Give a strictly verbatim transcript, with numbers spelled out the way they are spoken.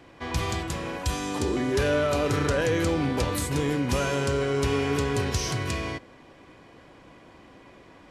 Kuje Areju mocny mecz.